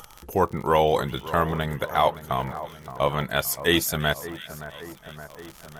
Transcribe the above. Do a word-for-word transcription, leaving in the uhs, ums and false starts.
important role in determining the outcome of an asymmetry.